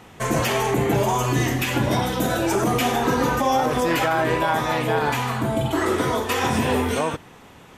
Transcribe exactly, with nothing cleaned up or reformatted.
Let's see, guys, na, na, na.